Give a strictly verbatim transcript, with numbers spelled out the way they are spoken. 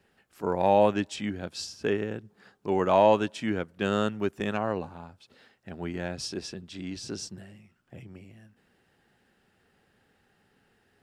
for all that you have said, Lord, all that you have done within our lives. And we ask this in Jesus' name. Amen.